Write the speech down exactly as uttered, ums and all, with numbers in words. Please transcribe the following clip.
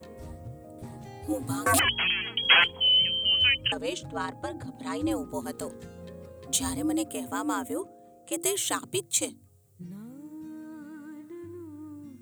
હું પ્રવેશ દ્વાર પર ગભરાઈને ઊભો હતો જ્યારે મને કહેવામાં આવ્યું કે તે શાપિત છે.